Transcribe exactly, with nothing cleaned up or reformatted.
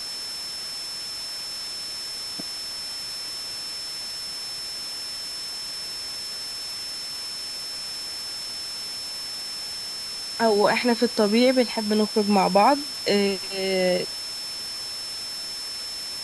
او احنا في الطبيعي بنحب نخرج مع بعض. آه،